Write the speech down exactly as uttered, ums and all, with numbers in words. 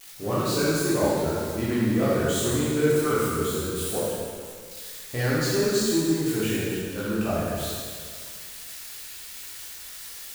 One ascends the altar, leaving the other swinging their fur-furs at its foot. Hands to the officiant and retires.